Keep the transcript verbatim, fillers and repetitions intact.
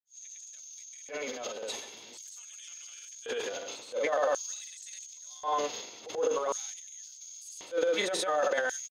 We don't even know this. We are really long for the ride. So these are our bearings.